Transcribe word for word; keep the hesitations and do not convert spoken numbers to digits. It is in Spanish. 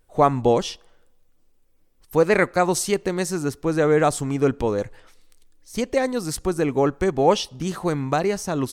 Juan Bosch, fue derrocado siete meses después de haber asumido el poder. Siete años después del golpe, Bosch dijo en varias alusiones